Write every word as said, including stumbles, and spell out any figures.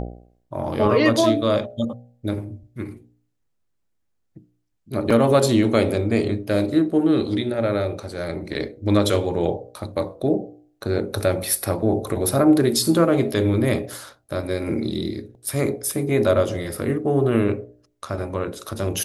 어, 어, 여러 일본, 가지가, 네, 음, 어, 여러 가지 이유가 있는데, 일단 일본은 우리나라랑 가장 게 문화적으로 가깝고, 그, 그다음 비슷하고, 그리고 사람들이 친절하기 때문에 나는 이 세, 세계 나라 중에서 일본을 가는 걸 가장